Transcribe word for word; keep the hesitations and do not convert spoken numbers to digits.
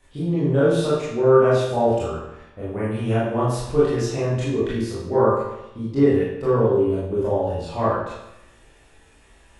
He knew no such word as falter, and when he had once put his hand to a piece of work, he did it thoroughly and with all his heart.